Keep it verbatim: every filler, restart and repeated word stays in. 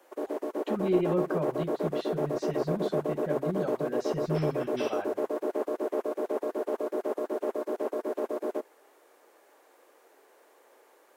Tous les records d'équipes sur une saison sont établis lors de la saison inaugurale.